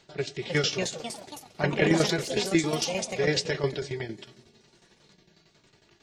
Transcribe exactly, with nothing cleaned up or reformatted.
prestigioso han querido ser testigos de este acontecimiento.